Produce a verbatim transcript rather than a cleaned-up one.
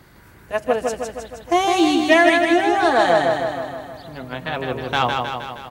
That's what it's... Hey, very good! You know, I had a little help.